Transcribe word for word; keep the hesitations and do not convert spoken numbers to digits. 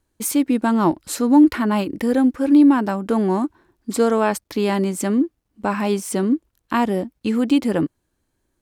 एसे बिबाङाव सुबुं थानाय धोरोमफोरनि मादाव दङ ज'र'आस्ट्रियानिज्म, बाहायइज्म आरो इहुदि धोरोम।